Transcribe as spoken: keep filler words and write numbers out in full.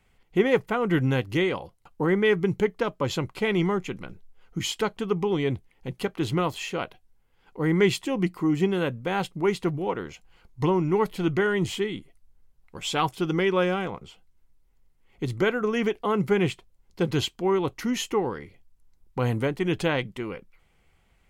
He may have foundered in that gale, or he may have been picked up by some canny merchantman, who stuck to the bullion and kept his mouth shut, or he may still be cruising in that vast waste of waters, blown north to the Bering Sea, or south to the Malay Islands. It's better to leave it unfinished than to spoil a true story by inventing a tag to it.